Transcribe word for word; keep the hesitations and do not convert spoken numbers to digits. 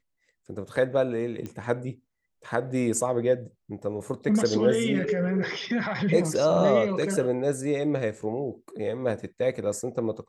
فانت متخيل بقى ال- ال- التحدي تحدي صعب جدا. انت المفروض تكسب الناس ومسؤولية دي. كمان أكيد عليه تكسب اه مسؤولية تكسب وكده. الناس دي، يا اما هيفرموك يا اما هتتاكل. اصل انت لما